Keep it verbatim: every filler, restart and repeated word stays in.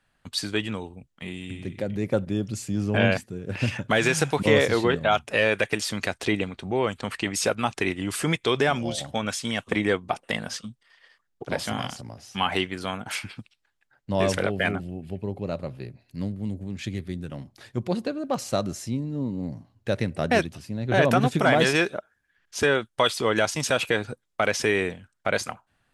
Eu preciso ver de novo. De- E. Cadê, cadê? Preciso, onde É. está? Mas esse é porque Não eu, assisti, go- não. a- é daqueles filmes que a trilha é muito boa, então eu fiquei viciado na trilha. E o filme todo é a Ó, musicona, assim, a trilha batendo, assim. Parece nossa, uma, massa, massa. uma revisona. Não, eu Esse vale a vou, vou, pena. vou, vou procurar pra ver. Não, não, não cheguei a ver ainda, não. Eu posso até ter passado assim, não, não ter atentado É, direito assim, né? Que eu é, tá geralmente eu no fico Prime. mais. Você pode olhar assim, você acha que é- parece. Parece não.